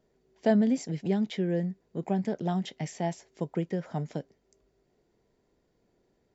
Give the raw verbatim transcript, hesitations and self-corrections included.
families with young children were granted lounge access for greater comfort